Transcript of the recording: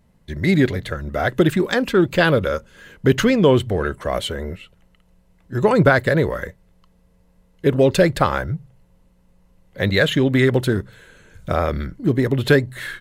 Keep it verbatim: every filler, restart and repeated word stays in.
immediately turned back. But if you enter Canada between those border crossings, you're going back anyway. It will take time. And yes, you'll be able to um, you'll be able to take